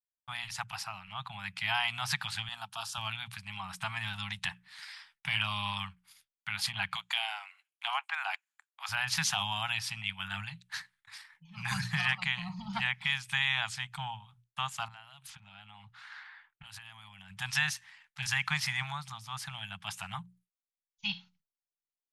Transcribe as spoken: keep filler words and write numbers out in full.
A ver, se ha pasado, ¿no? Como de que, ay, no se coció bien la pasta o algo y pues ni modo, está medio durita. Pero, pero sí, la coca, aparte la, o sea, ese sabor es inigualable. Ya Justo, que, justo. ya que esté así como todo salada, pues la verdad no, no sería muy bueno. Entonces, pues ahí coincidimos los dos en lo de la pasta, ¿no? Sí,